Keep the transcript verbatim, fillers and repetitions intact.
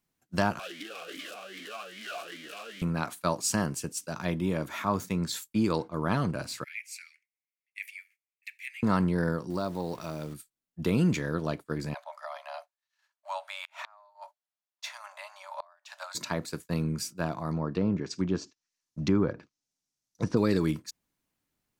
that in that felt sense. It's the idea of how things feel around us, right? So if you, depending on your level of danger, like for example, growing up, will be how tuned in you are to those types of things that are more dangerous. We just do it. It's the way that we